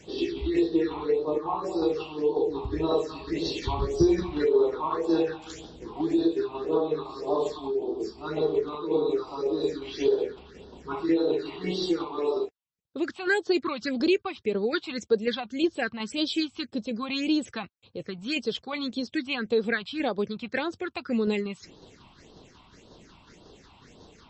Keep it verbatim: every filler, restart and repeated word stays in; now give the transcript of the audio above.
Вакцинации против гриппа в первую очередь подлежат лица, относящиеся к категории риска. Это дети, школьники и студенты, врачи, работники транспорта, коммунальной сферы.